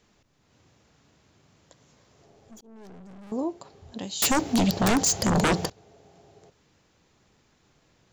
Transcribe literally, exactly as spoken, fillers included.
земельный налог расчет девятнадцатый год